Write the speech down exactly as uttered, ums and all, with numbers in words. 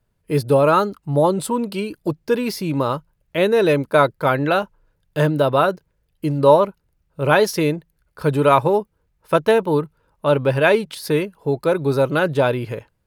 इस दौरान मॉनसून की उत्तरी सीमा एनएलएम का कांडला, अहमदाबाद, इंदौर, रायसेन, खजुराहो, फतेहपुर और बहराइच से होकर गुजरना जारी है।